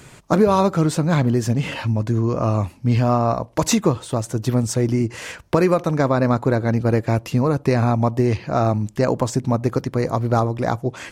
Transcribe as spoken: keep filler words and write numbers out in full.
अभिभावकहरूसँग हामीले चाहिँ मधु मिह पछिको स्वास्थ्य जीवनशैली परिवर्तनका बारेमा कुराकानी गरेका थियौँ र त्यहाँ मध्ये त्यहाँ उपस्थित मध्ये कतिपय अभिभावकले आफू